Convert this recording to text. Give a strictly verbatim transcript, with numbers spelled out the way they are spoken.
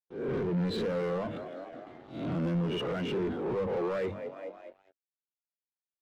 in this area, and then we're just going to work our way